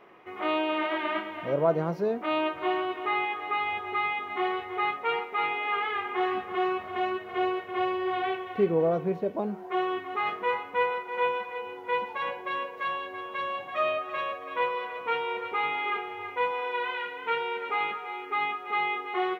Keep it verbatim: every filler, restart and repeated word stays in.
अगर बाद यहाँ से ठीक होगा, फिर से अपन